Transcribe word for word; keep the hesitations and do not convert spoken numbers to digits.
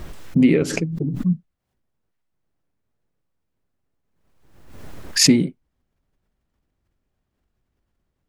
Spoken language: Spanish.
Dios, qué... Sí,